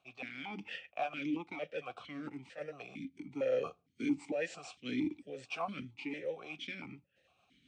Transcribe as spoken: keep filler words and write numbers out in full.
dad, and I look up in the car in front of me, the its license plate was John, J O H N.